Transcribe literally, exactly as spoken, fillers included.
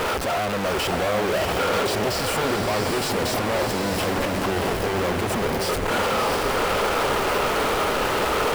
to animate Somalia. So this is funded by business, and not the U K people or their government.